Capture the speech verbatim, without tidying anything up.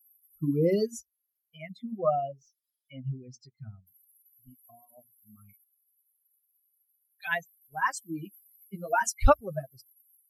who is, and who was, and who is to come, the Almighty. Guys, last week, in the last couple of episodes,